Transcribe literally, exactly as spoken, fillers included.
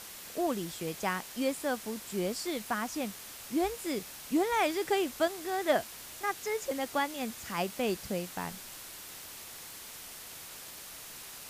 物理学家约瑟夫爵士发现，原子原来也是可以分割的，那之前的观念才被推翻。